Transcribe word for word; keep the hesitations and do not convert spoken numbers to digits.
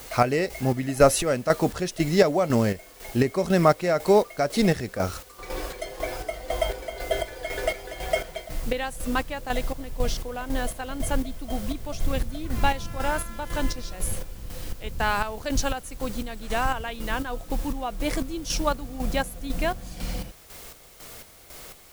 Jale, mobilizazioa entako prestik dia uanoe. Lekorne makeako katinegekar. Beraz, makea eta lekorneko eskolan zalantzan ditugu bi postu erdi, ba eskuaraz, ba frantsesez. Eta horren salatzeko dinagira, alainan, aurkopurua berdin sua dugu jaztik.